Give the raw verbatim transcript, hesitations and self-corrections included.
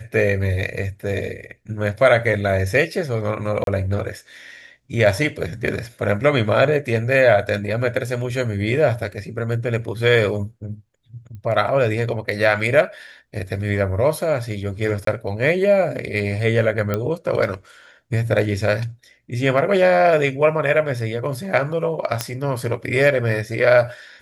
este, me- este, no es para que la deseches o, no, no- o la ignores. Y así, pues, ¿entiendes? Por ejemplo, mi madre tiende a, tendía a meterse mucho en mi vida hasta que simplemente le puse un, un- un parado, le dije como que ya, mira, esta es mi vida amorosa, si yo quiero estar con ella, es ella la que me gusta, bueno, voy a estar allí, ¿sabes? Y sin embargo, ella de igual manera me seguía aconsejándolo, así no se lo pidiera, y me decía...